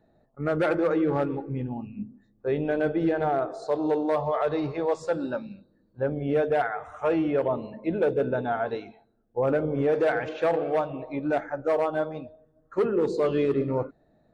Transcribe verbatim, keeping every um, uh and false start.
أما بعد أيها المؤمنون، فإن نبينا صلى الله عليه وسلم لم يدع خيرا إلا دلنا عليه، ولم يدع شرا إلا حذرنا منه. كل صغير